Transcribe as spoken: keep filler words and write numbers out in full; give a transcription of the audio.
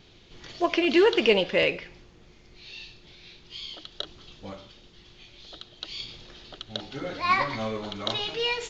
What can you do with the guinea pig? What? Well, good. You got another one, don't you?